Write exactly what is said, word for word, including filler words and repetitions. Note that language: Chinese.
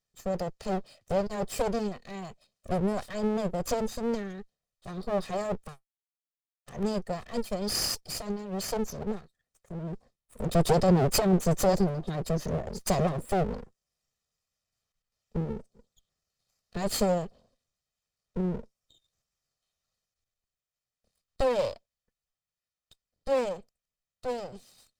说的配，人要确定哎有没有安那个监听啊，然后还要把把那个安全相当于升级嘛，可能我就觉得你这样子折腾的话，就是在浪费嘛。嗯，而且，嗯，对，对，对。